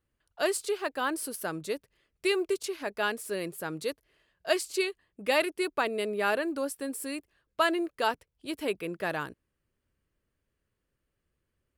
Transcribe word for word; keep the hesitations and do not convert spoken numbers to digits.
أسۍ چھِ ہٮ۪کان سُہ سَمجِتھ تِم تہِ چھِ ہٮ۪کان سٲنۍ سَمجِتھ أسۍ چھِ گرِ تہِ پننٮ۪ن یارن دوستن سۭتۍ پنٕنۍ کتھ یِتھٕے کٔنۍ کران۔